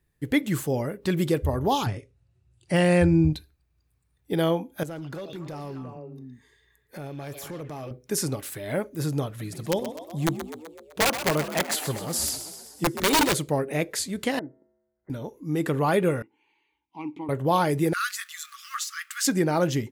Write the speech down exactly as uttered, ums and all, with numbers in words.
we picked you for till we get part Y. And, you know, as I'm gulping down uh, my throat about, this is not fair, this is not reasonable. You bought product X from us, you're paying us for product X, you can, you know, make a rider on product Y. The analogy that you used on the horse, I twisted the analogy.